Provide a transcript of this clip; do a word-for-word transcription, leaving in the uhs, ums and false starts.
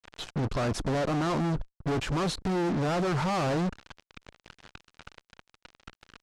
replied Spilett, "a mountain which must be rather high."